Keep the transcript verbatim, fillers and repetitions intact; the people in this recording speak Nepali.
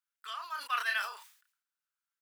क मन पर्दैन हौ।